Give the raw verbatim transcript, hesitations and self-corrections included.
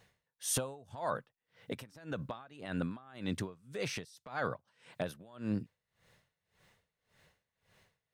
so hard. It can send the body and the mind into a vicious spiral as one